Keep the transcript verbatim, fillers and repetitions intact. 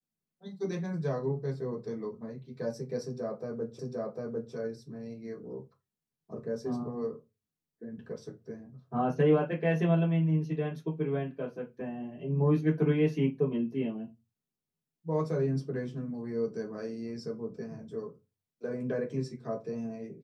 नहीं तो देखना जागरूक कैसे होते हैं लोग भाई, कि कैसे कैसे जाता है बच्चे जाता है बच्चा इसमें ये वो, और कैसे हाँ। इसको प्रिवेंट कर सकते हैं। हाँ सही बात है, कैसे मतलब इन इंसिडेंट्स को प्रिवेंट कर सकते हैं, इन मूवीज के थ्रू ये सीख तो मिलती है हमें। बहुत सारे इंस्पिरेशनल मूवी होते हैं भाई, ये सब होते हैं जो इनडायरेक्टली सिखाते हैं